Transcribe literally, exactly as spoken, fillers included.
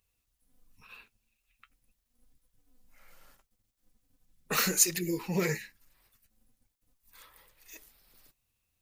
C'est tout, ouais.